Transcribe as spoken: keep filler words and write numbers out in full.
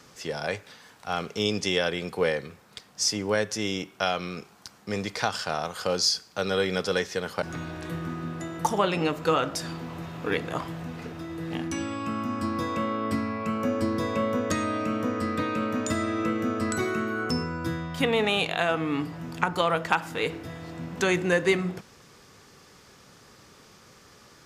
um, un di ar un gwem, sydd wedi um, mynd i cachar achos yn yr un o daleithiau yn y chwe. Calling of God, really. Yeah. Cyn i ni um, agor y caffi, doedd na ddim